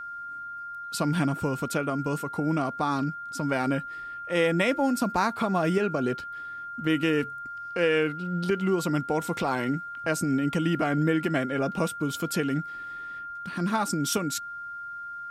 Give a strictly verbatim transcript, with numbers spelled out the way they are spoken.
som han har fået fortalt om, både fra kone og barn, som værende. Øh, naboen, som bare kommer og hjælper lidt, hvilket øh, lidt lyder som en bortforklaring af sådan en kaliber, en mælkemand eller postbudsfortælling. Han har sådan en sund